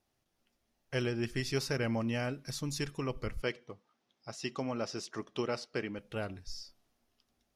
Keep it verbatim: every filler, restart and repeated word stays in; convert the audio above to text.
El edificio ceremonial es un círculo perfecto, así como las estructuras perimetrales.